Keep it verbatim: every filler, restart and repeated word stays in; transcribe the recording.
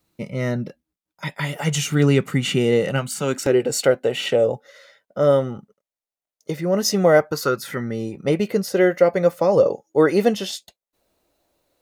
and I, I, I just really appreciate it, and I'm so excited to start this show. Um, if you want to see more episodes from me, maybe consider dropping a follow, or even just